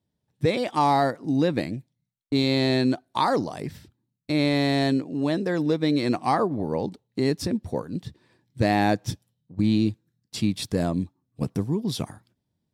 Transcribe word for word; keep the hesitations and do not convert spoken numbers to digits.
They are living in our life. And when they're living in our world, it's important that we teach them what the rules are.